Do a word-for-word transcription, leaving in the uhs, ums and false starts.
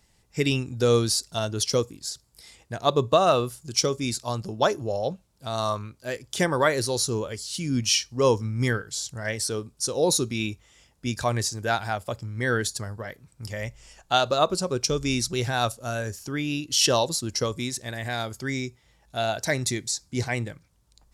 hitting those uh, those trophies. Now, up above the trophies on the white wall, um, camera right is also a huge row of mirrors, right? So so also be be cognizant of that. I have fucking mirrors to my right, okay? Uh, but up on top of the trophies, we have uh, three shelves with trophies, and I have three uh, Titan tubes behind them.